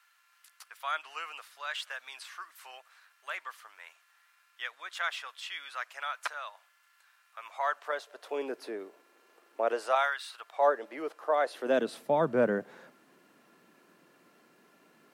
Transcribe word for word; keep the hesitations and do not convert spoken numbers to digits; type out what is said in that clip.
If I am to live in the flesh, that means fruitful labor for me. Yet which I shall choose, I cannot tell. I am hard-pressed between the two. My desire is to depart and be with Christ, for that is far better.